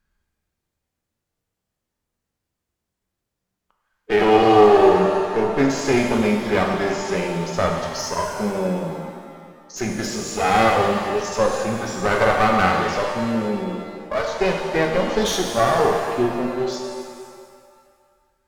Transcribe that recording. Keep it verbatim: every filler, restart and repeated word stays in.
Eu, eu pensei também em criar um desenho, sabe? Tipo, só com... sem precisar, ou só sem precisar gravar nada, só com... Acho que tem, tem até um festival que eu compus